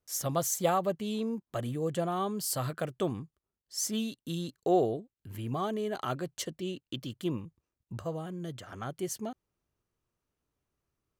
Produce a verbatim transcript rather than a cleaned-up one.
समस्यावतीं परियोजनां सहकर्तुं C E ओ विमानेन आगच्छति इति किं भवान् न जानाति स्म?